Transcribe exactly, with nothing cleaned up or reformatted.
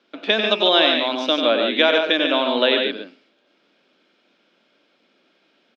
Pin the blame on somebody. You got to pin it on Laban.